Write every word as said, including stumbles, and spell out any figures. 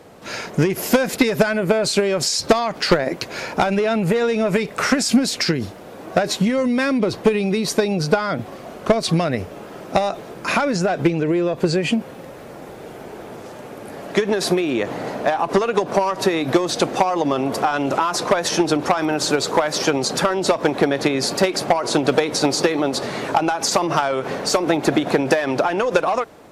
the fiftieth anniversary of Star Trek, and the unveiling of a Christmas tree. That's your members putting these things down. Costs money. Uh, how is that being the real opposition? Goodness me, uh, a political party goes to Parliament and asks questions and Prime Minister's questions, turns up in committees, takes part in debates and statements, and that's somehow something to be condemned. I know that other